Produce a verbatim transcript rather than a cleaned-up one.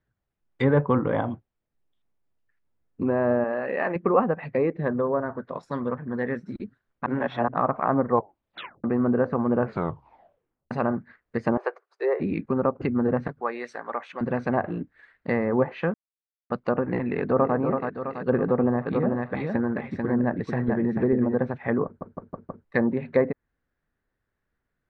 ايه ده كله يا عم؟ ما يعني كل واحدة بحكايتها، اللي هو أنا كنت أصلا بروح المدارس دي عشان عشان أعرف أعمل رابط بين مدرسة ومدرسة. مثلا في سنة ستة ابتدائي يكون رابطي بمدرسة كويسة، ما أروحش مدرسة نقل آه، وحشة، بضطر إنقل لإدارة تانية غير الإدارة اللي أنا فيها، بحيث إن يكون النقل سهل بالنسبة لي للمدرسة الحلوة. كان دي حكايتي